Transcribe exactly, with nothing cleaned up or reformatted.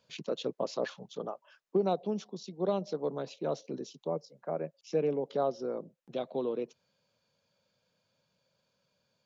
și acel pasaj funcțional. Până atunci, cu siguranță, vor mai fi astfel de situații în care se relochează de acolo rețele.